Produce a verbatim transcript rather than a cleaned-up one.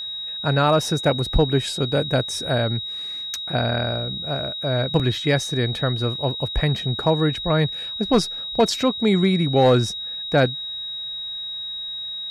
analysis that was published, so that that's um, uh, uh, uh, published yesterday in terms of, of, of pension coverage, Brian. I suppose what struck me really was that